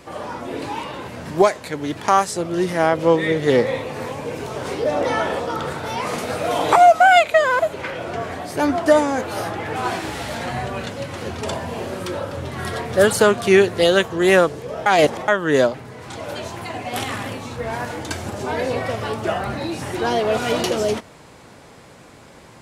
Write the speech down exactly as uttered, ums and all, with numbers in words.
What could we possibly have over here? Oh my God! Some ducks. They're so cute. They look real. Right, are real.